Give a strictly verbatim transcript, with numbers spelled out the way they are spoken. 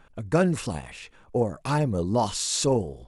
a gun flash, or I'm a lost soul.